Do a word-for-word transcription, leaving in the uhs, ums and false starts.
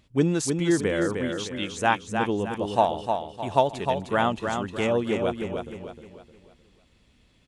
When the spear bearer reached the exact middle of the hall, he halted and ground his regalia weapon.